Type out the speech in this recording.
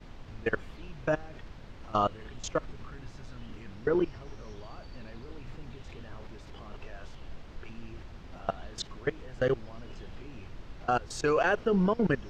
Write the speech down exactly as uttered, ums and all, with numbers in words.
their feedback, uh, their constructive criticism. It really helped a lot, and I really think it's going to help this podcast be uh, as great as I want it to be. Uh, so at the moment,